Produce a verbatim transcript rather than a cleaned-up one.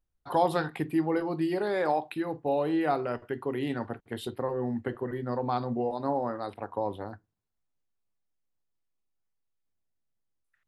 Cosa che ti volevo dire, occhio poi al pecorino, perché se trovi un pecorino romano buono è un'altra cosa. eh.